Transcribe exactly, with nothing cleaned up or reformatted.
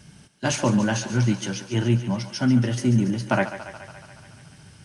Las fórmulas, los dichos y ritmos son imprescindibles para